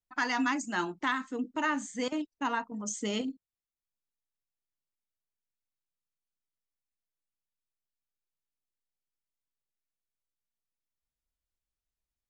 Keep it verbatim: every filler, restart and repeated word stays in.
atrapalhar mais não, tá? Foi um prazer falar com você.